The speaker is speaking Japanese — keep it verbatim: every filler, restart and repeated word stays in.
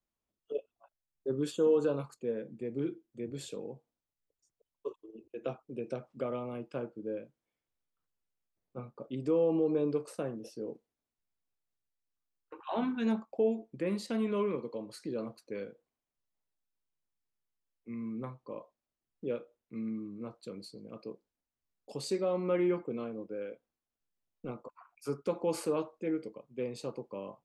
デブ症じゃなくて、デブ、デブ症外に出た、出たがらないタイプで、なんか移動もめんどくさいんですよ。あんまりなんかこう、電車に乗るのとかも好きじゃなくて、うん、なんか、いや、うん、なっちゃうんですよね。あと、腰があんまり良くないので、なんか、ずっとこう座ってるとか、電車とか、